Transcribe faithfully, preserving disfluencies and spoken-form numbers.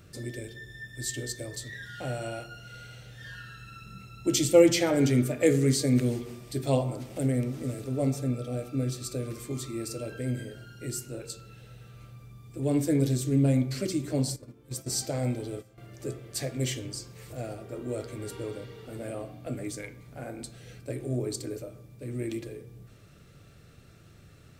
And we did, with Stuart Skelton. Uh, which is very challenging for every single department. I mean, you know, the one thing that I've noticed over the forty years that I've been here is that the one thing that has remained pretty constant is the standard of the technicians uh, that work in this building, and they are amazing, and they always deliver. They really do.